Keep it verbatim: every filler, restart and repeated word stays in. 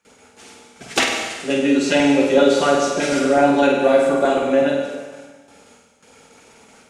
Then do the same with the other side, spin it around, let it dry for about a minute.